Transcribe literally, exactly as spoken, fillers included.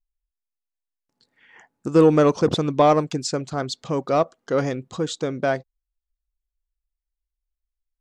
The little metal clips on the bottom can sometimes poke up. Go ahead and push them back